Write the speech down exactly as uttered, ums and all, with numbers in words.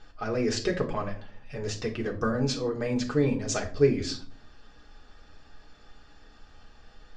I lay a stick upon it, and the stick either burns or remains green as I please.